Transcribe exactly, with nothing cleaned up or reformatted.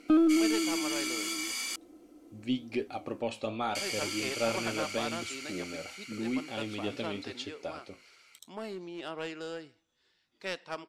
ไม่ได้ทำอะไรเลย Vig ha proposto a Marker di entrare nella band Spooner. Lui ha immediatamente accettato. ไม่มีอะไรเลยแค่ทำ